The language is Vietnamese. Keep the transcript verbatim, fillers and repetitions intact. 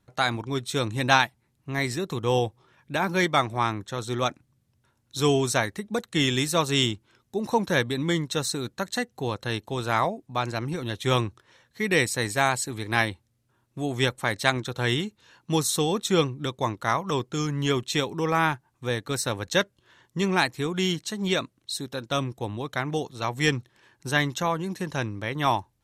tại một ngôi trường hiện đại ngay giữa thủ đô đã gây bàng hoàng cho dư luận. Dù giải thích bất kỳ lý do gì cũng không thể biện minh cho sự tắc trách của thầy cô giáo, ban giám hiệu nhà trường khi để xảy ra sự việc này. Vụ việc phải chăng cho thấy một số trường được quảng cáo đầu tư nhiều triệu đô la về cơ sở vật chất nhưng lại thiếu đi trách nhiệm, sự tận tâm của mỗi cán bộ giáo viên dành cho những thiên thần bé nhỏ.